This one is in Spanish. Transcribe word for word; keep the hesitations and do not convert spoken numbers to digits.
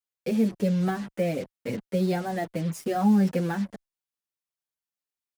es el que más te, te, te llama la atención o el que más